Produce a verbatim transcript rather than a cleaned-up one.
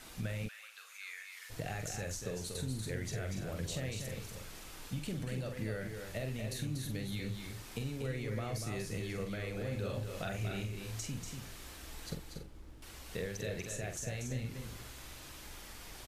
main window here to access those tools every time you want to change them. You can bring up your editing tools menu anywhere your mouse is in your main window by hitting T. So, so there's that exact same menu.